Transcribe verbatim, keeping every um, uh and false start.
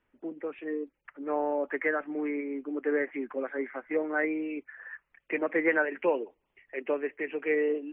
puntos eh, no te quedas muy, ¿cómo te voy a decir?, con la satisfacción ahí que no te llena del todo. Entonces pienso que